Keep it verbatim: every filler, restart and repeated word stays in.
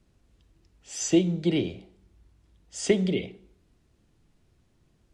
Sigrid, Sigrid.